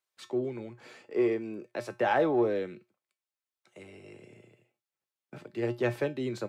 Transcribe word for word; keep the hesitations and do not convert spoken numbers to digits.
sko nogen. Øh, altså, der er jo... Øh, øh, jeg, jeg fandt en, som